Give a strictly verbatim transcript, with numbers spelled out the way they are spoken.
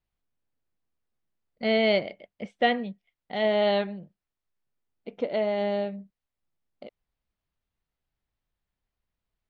آه استني. آم، ك- آم،